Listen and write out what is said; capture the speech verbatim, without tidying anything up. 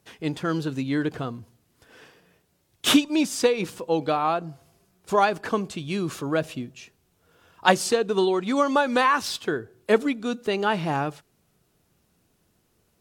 in terms of the year to come. Keep me safe, O God, for I have come to you for refuge. I said to the Lord, you are my master. Every good thing I have